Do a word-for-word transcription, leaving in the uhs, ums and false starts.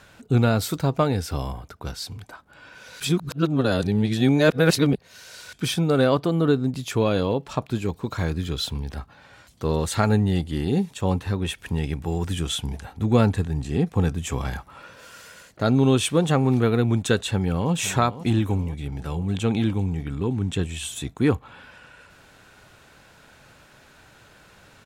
은하수 다방에서 듣고 왔습니다. 그런 노래 아닙니까? 부신 노래 어떤 노래든지 좋아요. 팝도 좋고 가요도 좋습니다. 또 사는 얘기, 저한테 하고 싶은 얘기 모두 좋습니다. 누구한테든지 보내도 좋아요. 단문 오십 원, 장문 백 원의 문자 참여 샵 일공육일입니다. 우물정 일공육일로 문자 주실 수 있고요.